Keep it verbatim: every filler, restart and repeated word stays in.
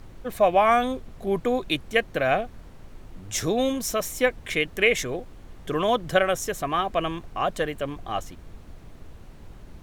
अल्फ़वाङ्कूटु इत्यत्र झूम्सस्यक्षेत्रेषु तृणोद्धरणस्य समापनम् आचरितम् आसीत्।